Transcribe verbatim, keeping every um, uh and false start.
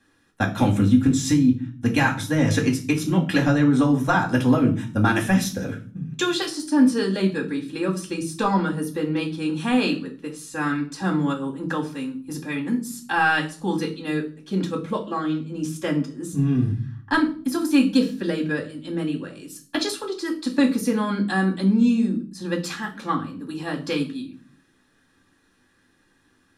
that conference, you can see the gaps there. So it's it's not clear how they resolve that, let alone the manifesto. George, let's just turn to Labour briefly. Obviously, Starmer has been making hay with this um, turmoil engulfing his opponents. Uh, he's called it, you know, akin to a plot line in EastEnders. Mm. Um, it's obviously a gift for Labour in, in many ways. I just wanted to, to focus in on um, a new sort of attack line that we heard debut.